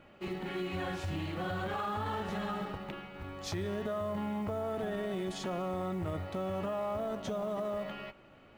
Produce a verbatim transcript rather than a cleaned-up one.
चिदंबरेश Nataraj